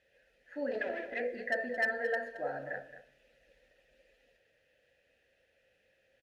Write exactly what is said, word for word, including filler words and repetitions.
Fu inoltre il capitano della squadra.